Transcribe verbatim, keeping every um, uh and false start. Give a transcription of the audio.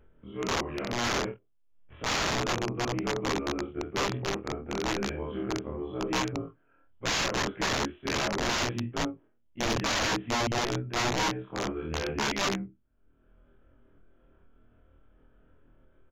Su novia mujer estaba dando amiga con los aspectos importantes del negocio que estamos haciendo, para los que sea un éxito y ella recibe el deberes cuando ya lleguen.